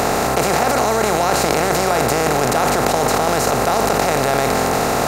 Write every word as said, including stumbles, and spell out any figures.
If you haven't already watched the interview I did with Doctor Paul Thomas about the pandemic,